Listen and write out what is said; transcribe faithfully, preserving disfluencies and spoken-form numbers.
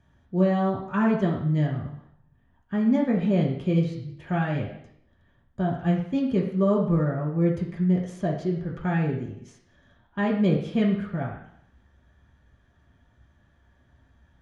Well, I don't know. I never had occasion to try it. But I think if Loughborough were to commit such improprieties, I'd make him cry.